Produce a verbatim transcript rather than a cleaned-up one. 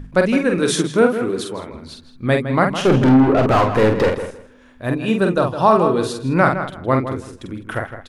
But even the superfluous ones make much ado about their death, and even the hollowest nut wanteth to be cracked.